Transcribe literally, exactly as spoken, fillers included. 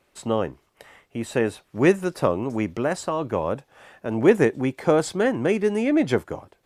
nine. He says, with the tongue we bless our God, and with it we curse men made in the image of God.